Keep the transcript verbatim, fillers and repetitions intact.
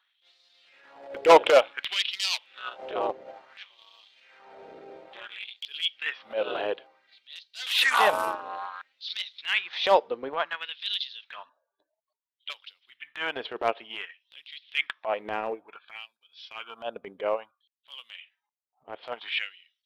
Doctor. It's waking up. Tom. Delete this. Metalhead. Smith, don't shoot him. Smith, now you've shot them, we won't know where the villagers have gone. Doctor, we've been doing this for about a year. Don't you think by now we would have found where the Cybermen have been going? Follow me. I have something to show you.